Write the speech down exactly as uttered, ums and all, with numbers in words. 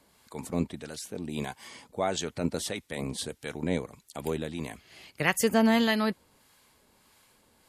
confronti della sterlina, quasi ottantasei pence per un euro. A voi la linea. Grazie Zanella. E noi